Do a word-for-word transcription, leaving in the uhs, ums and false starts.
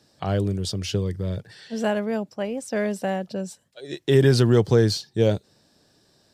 island or some shit like that. Is that a real place or is that just? It is a real place. Yeah.